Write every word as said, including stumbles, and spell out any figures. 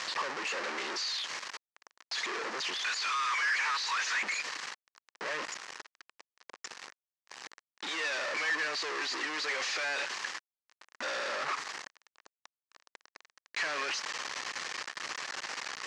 Public Enemies. That's good. That's just that's, uh, American Hustle, I think. Right? Yeah, American Hustle was, he was like a fat, uh, kind of a,